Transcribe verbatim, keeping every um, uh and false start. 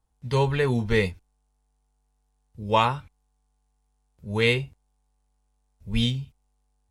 W, wa, we, we,